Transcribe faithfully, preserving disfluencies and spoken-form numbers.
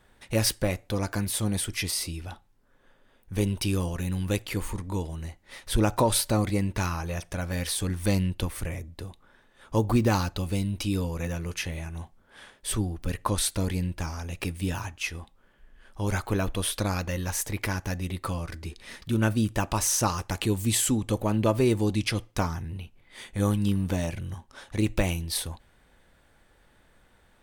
e aspetto la canzone successiva. Venti ore in un vecchio furgone, sulla costa orientale attraverso il vento freddo. Ho guidato venti ore dall'oceano, su per costa orientale che viaggio. Ora quell'autostrada è lastricata di ricordi, di una vita passata che ho vissuto quando avevo diciotto anni, e ogni inverno ripenso